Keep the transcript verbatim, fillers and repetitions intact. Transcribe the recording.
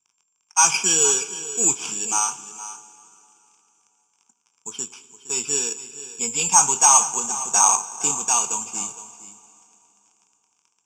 它是物质吗？不是，所以是眼睛看不到、闻不到、听不到的东西。